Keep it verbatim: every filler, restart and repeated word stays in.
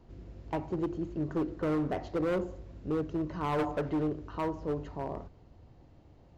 Activities include growing vegetables, milking cows, or doing household chores.